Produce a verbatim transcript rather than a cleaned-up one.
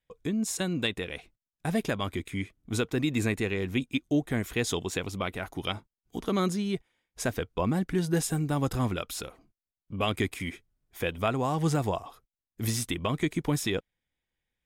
une scène d'intérêt. Avec la banque Q, vous obtenez des intérêts élevés et aucun frais sur vos services bancaires courants. Autrement dit, ça fait pas mal plus de scènes dans votre enveloppe, ça. Banque Q. Faites valoir vos avoirs. Visitez banque q point c a.